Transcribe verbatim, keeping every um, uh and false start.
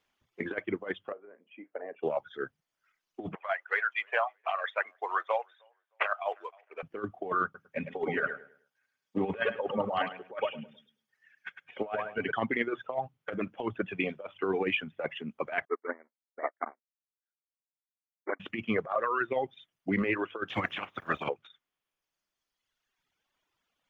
Executive Vice President and Chief Financial Officer, who will provide greater detail on our second quarter results and our outlook for the third quarter and full year. We will then open the line for questions. Slides that accompany this call have been posted to the Investor Relations section of axos brands dot com. When speaking about our results, we may refer to adjusted results.